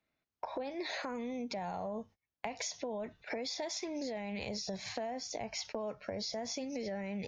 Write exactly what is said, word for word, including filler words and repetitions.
Qinhuangdao Export Processing Zone is the first export processing zone